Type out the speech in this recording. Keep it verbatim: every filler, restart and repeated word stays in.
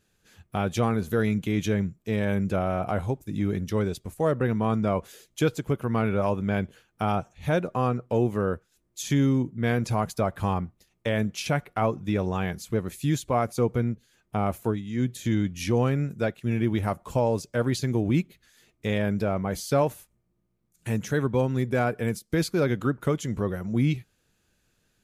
Uh, John is very engaging, and uh, I hope that you enjoy this. Before I bring him on, though, just a quick reminder to all the men, uh, head on over to man talks dot com and check out the Alliance. We have a few spots open uh, for you to join that community. We have calls every single week, and uh, myself and Traver Boehm lead that, and it's basically like a group coaching program. We